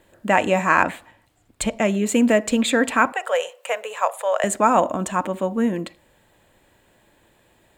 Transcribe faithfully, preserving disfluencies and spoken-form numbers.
that you have. T- uh, using the tincture topically can be helpful as well on top of a wound.